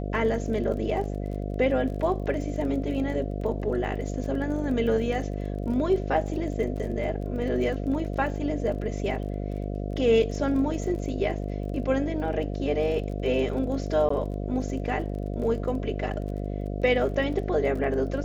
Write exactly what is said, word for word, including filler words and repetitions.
a las melodías, pero el pop precisamente viene de popular. Estás hablando de melodías muy fáciles de entender, melodías muy fáciles de apreciar, que son muy sencillas y por ende no requiere eh, un gusto musical muy complicado. Pero también te podría hablar de otros